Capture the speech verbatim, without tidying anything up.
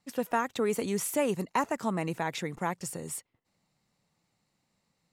the factories that use safe and ethical manufacturing practices.